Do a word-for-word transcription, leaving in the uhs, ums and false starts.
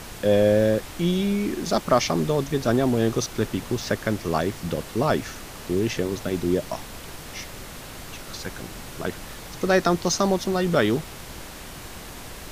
I zapraszam do odwiedzania mojego sklepiku second life dot life, który się znajduje... O, Second Life. Sprzedaję tam to samo co na eBayu.